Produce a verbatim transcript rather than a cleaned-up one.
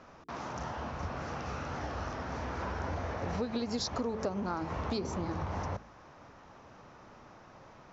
выглядишь круто на песня